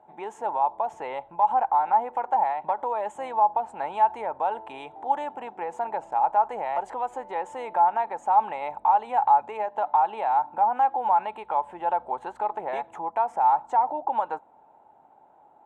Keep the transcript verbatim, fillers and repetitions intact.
Bill से वापस से बाहर आना ही पड़ता है, बट वो ऐसे ही वापस नहीं आती है बल्कि पूरे प्रिपरेशन के साथ आती है। और इसके बाद से जैसे ही गाना के सामने आलिया आती है तो आलिया गाना को मारने की काफी ज्यादा कोशिश करती है। एक छोटा सा चाकू को मदद